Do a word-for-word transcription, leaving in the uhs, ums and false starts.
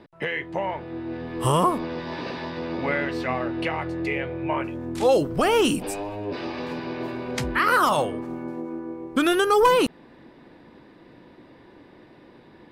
Hey, Pong. Huh? Where's our goddamn money? Oh, wait! Ow! No, no, no, no, wait!